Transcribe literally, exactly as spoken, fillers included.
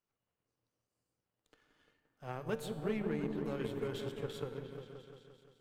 Uh, let's reread those verses just so that